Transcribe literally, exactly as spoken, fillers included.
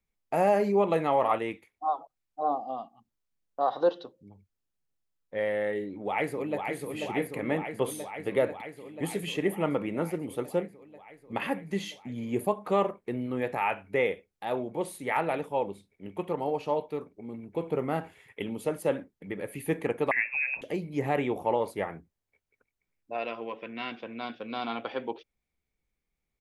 أيوه الله ينوّر عليك. آه، آه، آه، آه، آه حضرته. آآ وعايز أقول لك يوسف الشريف كمان بُص بجد، يوسف الشريف لمّا بينزّل مسلسل ما حدّش يفكّر إنه يتعدّاه أو بُص يعلّي عليه خالص، من كتر ما هو شاطر ومن كتر ما المسلسل بيبقى فيه فكرة كده مش أي هري وخلاص يعني. لا، لا هو فنان، فنان، فنان أنا باحبه ك